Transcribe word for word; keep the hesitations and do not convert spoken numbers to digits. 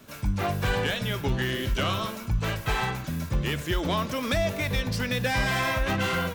then you boogie down. If you want to make it in Trinidad,